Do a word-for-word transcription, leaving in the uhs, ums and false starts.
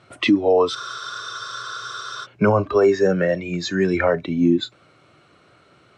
two holes. No one plays him, and he's really hard to use.